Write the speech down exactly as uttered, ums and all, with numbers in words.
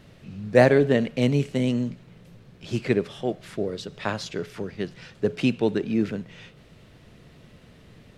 better than anything he could have hoped for as a pastor for his the people that you've